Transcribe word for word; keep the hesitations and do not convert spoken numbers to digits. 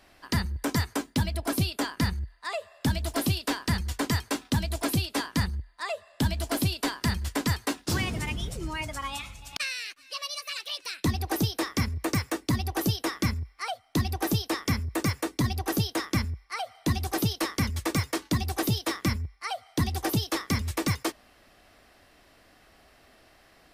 Ah, ah, dame tu cosita. Ah, ay, dame tu cosita. Ah, ah, dame tu cosita. Ah, ay, dame tu cosita. Ah, ah. Muévete para aquí, muévete para allá. Ah, bienvenidos a la cresta. Dame tu cosita. Ah, ah, dame tu cosita. Ah, ay, dame tu cosita. Ah, ah, dame tu cosita. Ah, ay, dame tu cosita. Ah, ah, dame tu cosita. Ah, ay, dame tu cosita. Ah, ah.